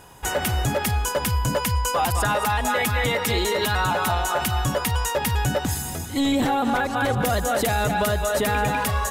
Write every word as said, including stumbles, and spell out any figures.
पासावान के जिला यहाँ के बच्चा बच्चा